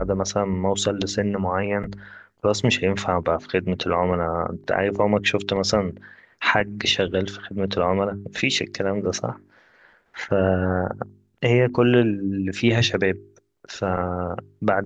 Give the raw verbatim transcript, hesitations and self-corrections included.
ده مثلا ما اوصل لسن معين خلاص مش هينفع ابقى في خدمة العملاء. انت عارف عمرك شفت مثلا حد شغال في خدمة العملاء؟ مفيش الكلام ده، صح؟ فهي كل اللي فيها شباب. فبعد